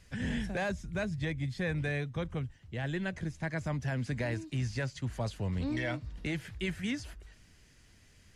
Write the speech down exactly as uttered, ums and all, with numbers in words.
that's that's Jackie Chan, the God com- Yeah, Lena Chris Tucker sometimes, guys, is just too fast for me. Yeah. If if he's